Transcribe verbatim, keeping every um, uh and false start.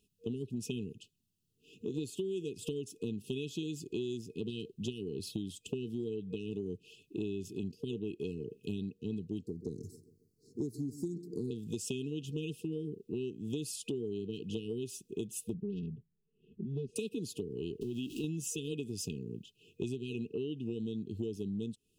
American Sandwich. The story that starts and finishes is about Jairus, whose twelve-year-old daughter is incredibly ill and on the brink of death. If you think of the sandwich metaphor, well, this story about Jairus, it's the bread. The second story, or the inside of the sandwich, is about an old woman who has a mental